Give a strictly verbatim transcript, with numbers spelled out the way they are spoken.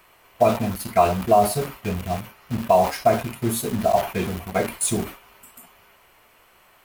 Ordnen Sie Gallenblase, Blinddarm und Bauchspeicheldrüse in der Abbildung korrekt zu.